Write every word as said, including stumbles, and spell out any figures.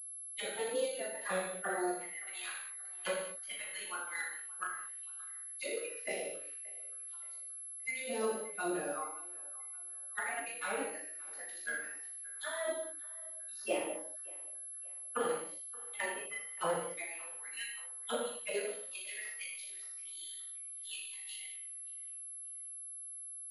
And I need to time for like coming out. It's typically one word. Do you think video and photo are going to be out of this such a service? Um, yes. Yes. Yes. I think this is very important. I'm very interested to see the intention.